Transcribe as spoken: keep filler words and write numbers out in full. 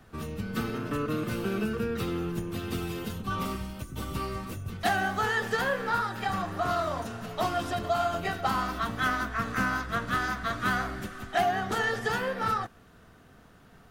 Heureusement qu'enfant, on ne se drogue pas.